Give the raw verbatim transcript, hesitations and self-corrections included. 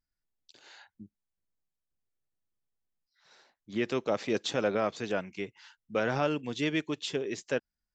ये तो काफी अच्छा लगा आपसे जान के। बहरहाल मुझे भी कुछ इस तरह